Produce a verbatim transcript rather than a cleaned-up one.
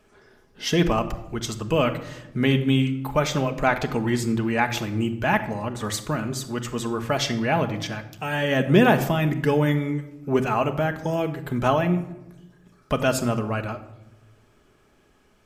Shape Up, which is the book, made me question what practical reason do we actually need backlogs or sprints, which was a refreshing reality check. I admit I find going without a backlog compelling, but that's another write-up.